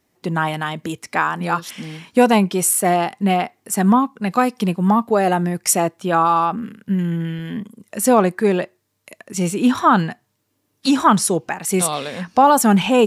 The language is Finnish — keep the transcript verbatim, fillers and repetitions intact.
näin ja näin pitkään. Ja niin. jotenkin se, ne, se ma, ne kaikki niin kuin makuelämykset ja mm, se oli kyllä siis ihan, ihan super. Siis Palas on Hey